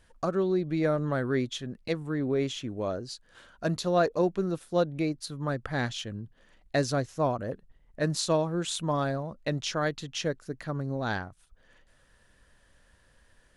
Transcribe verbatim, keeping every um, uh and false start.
utterly beyond my reach in every way she was, until I opened the floodgates of my passion, as I thought it, and saw her smile and tried to check the coming laugh.